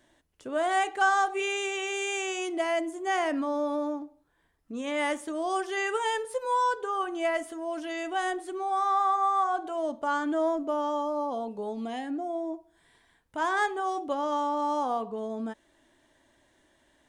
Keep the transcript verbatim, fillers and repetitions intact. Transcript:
Człowiekowi nędznemu nie służyłem z młodu, nie służyłem z młodu Panu Bogu memu, Panu Bogu memu.